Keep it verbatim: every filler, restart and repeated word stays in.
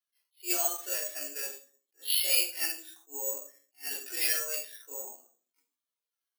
She also attended the Shea Penn School and the Clear Lake School.